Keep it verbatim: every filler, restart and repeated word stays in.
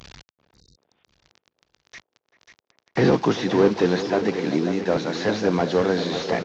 És el constituent de l'estat d'equilibri dels acers de major resistència.